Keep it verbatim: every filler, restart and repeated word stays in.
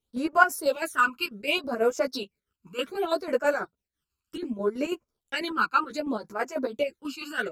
ही बस सेवा सामकी बेभरवशाची, देखून हांव तिडकलां. ती मोडली आनी म्हाका म्हजे म्हत्वाचे भेटेक उशीर जालो.